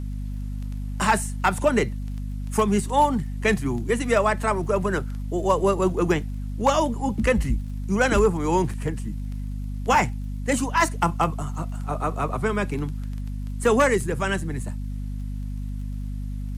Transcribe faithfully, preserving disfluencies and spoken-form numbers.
has absconded from his own country. Yes, if you are travel well country, you run away from your own country. Why? They should ask a friend. So where is the finance minister?